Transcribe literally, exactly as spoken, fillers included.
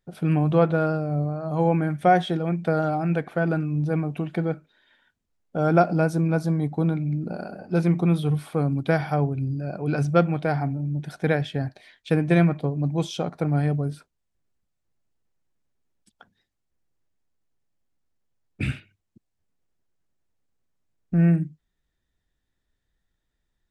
في الموضوع ده. هو ما ينفعش لو انت عندك فعلا زي ما بتقول كده. آه لا، لازم لازم يكون ال... آه، لازم يكون الظروف متاحة وال... والأسباب متاحة، ما ما تخترعش يعني، عشان الدنيا ما ت- ما تبصش أكتر ما هي بايظة. امم